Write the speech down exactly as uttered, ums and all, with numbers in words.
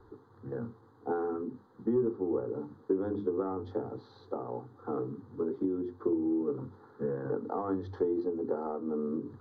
Yeah. Um, beautiful weather. We rented a ranch house style home with a huge pool and, yeah. and orange trees in the garden and